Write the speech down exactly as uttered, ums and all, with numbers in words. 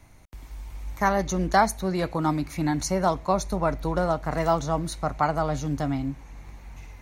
Cal adjuntar estudi econòmic-financer del cost obertura del carrer dels Oms per part de l'Ajuntament.